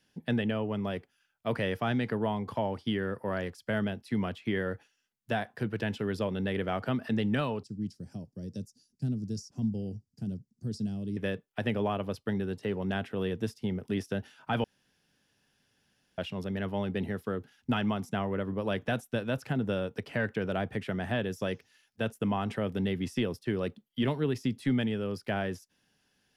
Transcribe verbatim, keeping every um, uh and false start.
And they know when like, okay, if I make a wrong call here or I experiment too much here, that could potentially result in a negative outcome. And they know to reach for help, right? That's kind of this humble kind of personality that I think a lot of us bring to the table naturally at this team, at least. And I've professionals. I mean, I've only been here for nine months now or whatever, but like that's the, that's kind of the the character that I picture in my head is like, that's the mantra of the Navy SEALs too. Like you don't really see too many of those guys